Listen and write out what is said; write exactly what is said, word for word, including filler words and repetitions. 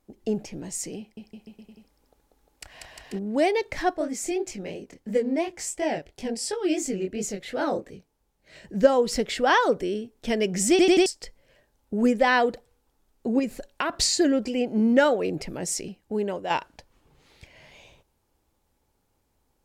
intimacy. When a couple is intimate, the next step can so easily be sexuality. Though sexuality can exist without, with absolutely no intimacy. We know that.